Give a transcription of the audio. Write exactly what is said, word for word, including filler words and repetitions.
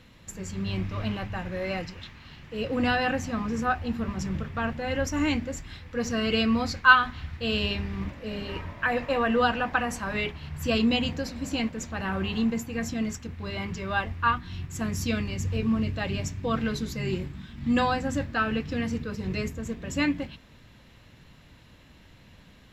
abastecimiento en la tarde de ayer. Eh, una vez recibamos esa información por parte de los agentes, procederemos a, eh, eh, a evaluarla para saber si hay méritos suficientes para abrir investigaciones que puedan llevar a sanciones eh, monetarias por lo sucedido. No es aceptable que una situación de esta se presente.